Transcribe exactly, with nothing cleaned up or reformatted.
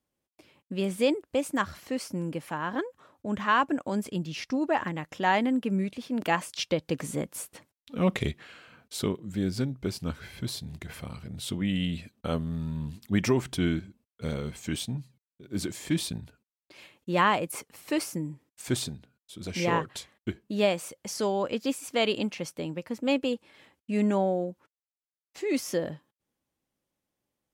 Wir sind bis nach Füssen gefahren und haben uns in die Stube einer kleinen, gemütlichen Gaststätte gesetzt. Okay, so wir sind bis nach Füssen gefahren. So we um we drove to uh, Füssen. Is it Füssen? Yeah, it's Füssen. Füssen. So it's a yeah. short. Yes, so it is very interesting because maybe you know Füße.